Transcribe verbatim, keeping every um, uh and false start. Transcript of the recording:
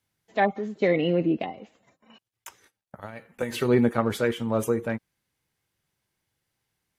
start this journey with you guys. All right. Thanks for leading the conversation, Leslie. Thank